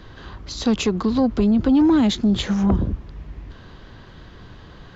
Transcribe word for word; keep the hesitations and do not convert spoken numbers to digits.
сочек глупый не понимаешь ничего